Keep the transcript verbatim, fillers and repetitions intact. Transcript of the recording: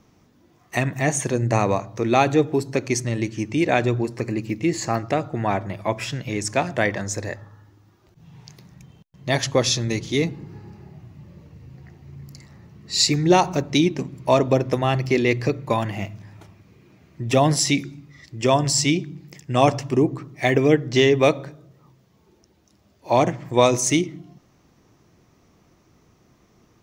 M S Randhawa. तो लाजो पुस्तक किसने लिखी थी? लाजो पुस्तक लिखी थी शांता कुमार ने। ऑप्शन ए इसका राइट आंसर है। नेक्स्ट क्वेश्चन देखिए, शिमला अतीत और वर्तमान के लेखक कौन हैं? John C John C Northbrook, Edward जे बक और वॉल्सी